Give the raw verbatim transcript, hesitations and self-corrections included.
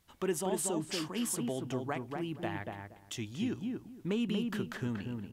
but is also traceable directly back to you, maybe Kokuni.